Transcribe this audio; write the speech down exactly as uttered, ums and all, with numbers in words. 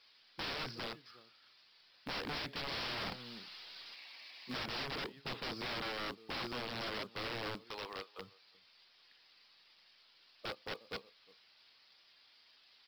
Exato. E então, na para fazer coisas no laboratório ou pelo laboratório.